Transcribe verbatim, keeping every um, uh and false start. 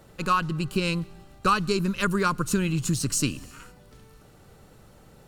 God to be king. God gave him every opportunity to succeed.